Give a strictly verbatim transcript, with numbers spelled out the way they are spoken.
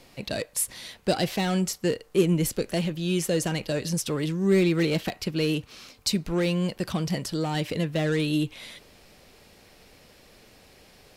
anecdotes, but I found that in this book they have used those anecdotes and stories really, really effectively to bring the content to life in a very